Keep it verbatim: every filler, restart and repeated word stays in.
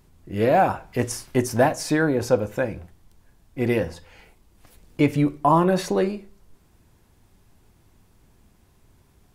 Yeah, it's, it's that serious of a thing. It is. If you honestly